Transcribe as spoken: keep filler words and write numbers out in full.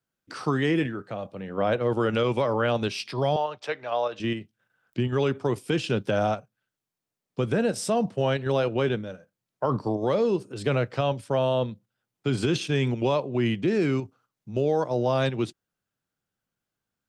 created your company, right, over Enova around this strong technology, being really proficient at that. But then at some point, you're like, wait a minute, our growth is going to come from positioning what we do more aligned with